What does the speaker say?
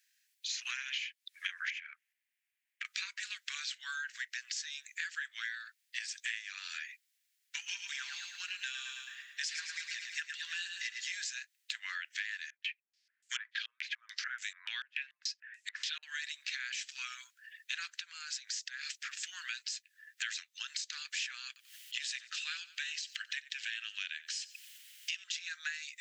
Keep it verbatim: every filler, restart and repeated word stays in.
slash membership. The popular buzzword we've been seeing everywhere is A I. But what we all want to know is how we can implement and use it to our advantage when it comes to improving margins, accelerating cash flow, and optimizing staff performance. There's a one-stop shop using cloud-based predictive analytics. M G M A